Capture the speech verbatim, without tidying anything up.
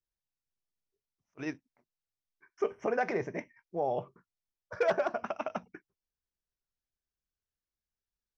それ、そ、それだけですね。もう。